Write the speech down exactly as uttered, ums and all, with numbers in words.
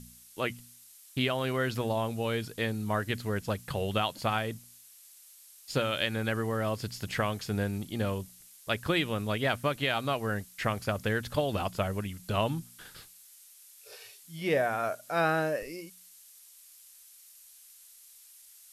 like, he only wears the long boys in markets where it's, like, cold outside. So, and then everywhere else, it's the trunks. And then, you know, like Cleveland, like, yeah, fuck yeah, I'm not wearing trunks out there. It's cold outside. What are you, dumb? Yeah. Uh,